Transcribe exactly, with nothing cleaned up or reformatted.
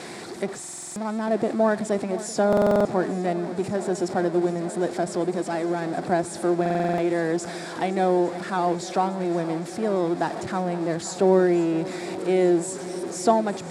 expand on that a bit more, because I think it's so important, and because this is part of the Women's Lit Festival, because I run a press for women writers, I know how strongly women feel that telling their story is so much